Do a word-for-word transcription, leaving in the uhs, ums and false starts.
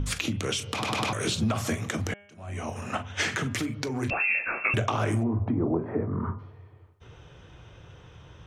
Keeper's power is nothing compared to my own. Complete the ritual, and I will deal with him.